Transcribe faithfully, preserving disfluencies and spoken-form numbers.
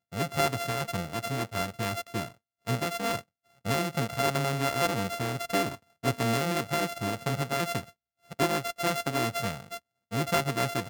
They told us that and listen to podcasts too. And guess what? Now you can call them on your auto insurance too, with the name of the price tools from Progressive. It works just the way it sounds. You tell Progressive